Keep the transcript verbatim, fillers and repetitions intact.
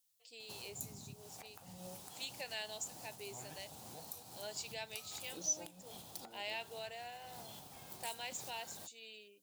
que esses jingles que fica na nossa cabeça, né? Antigamente tinha muito, aí agora tá mais fácil de,